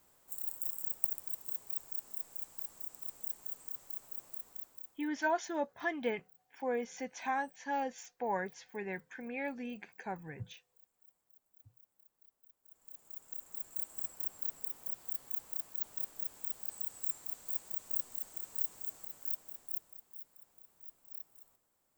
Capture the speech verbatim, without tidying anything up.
He was also a pundit for Setanta Sports for their Premier League coverage.